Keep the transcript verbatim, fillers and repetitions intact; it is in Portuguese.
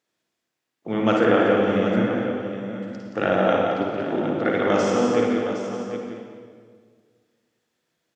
o meu material de amanhã para gravação, para gravação.